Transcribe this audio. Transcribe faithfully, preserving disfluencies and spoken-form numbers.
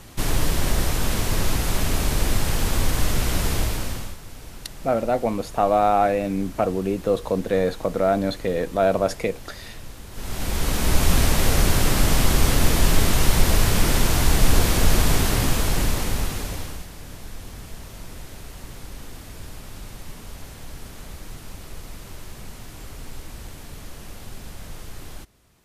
La verdad, cuando estaba en parvulitos con tres, cuatro años, que la verdad es que